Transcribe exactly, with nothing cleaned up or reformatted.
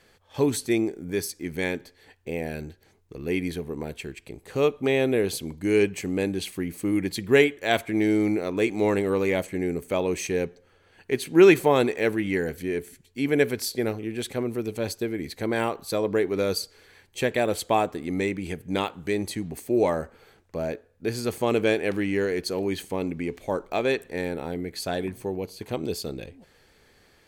hosting this event, and the ladies over at my church can cook. Man, there's some good, tremendous free food. It's a great afternoon, a late morning, early afternoon of fellowship. It's really fun every year. If you, if even if it's, you know, you're just coming for the festivities, come out, celebrate with us, check out a spot that you maybe have not been to before. But this is a fun event every year. It's always fun to be a part of it, and I'm excited for what's to come this Sunday.